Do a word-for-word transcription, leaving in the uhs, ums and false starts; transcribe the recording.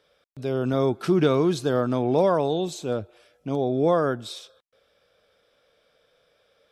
There are no kudos, there are no laurels, uh, no awards.